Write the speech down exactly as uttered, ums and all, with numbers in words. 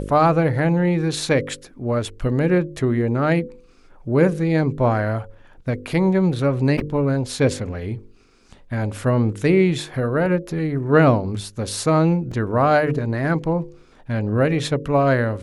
Father Henry the Sixth was permitted to unite with the empire the kingdoms of Naples and Sicily, and from these hereditary realms the son derived an ample and ready supply of